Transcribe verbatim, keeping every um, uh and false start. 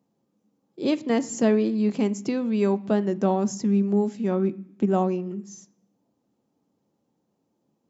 if necessary you can still reopen the doors to remove your belongings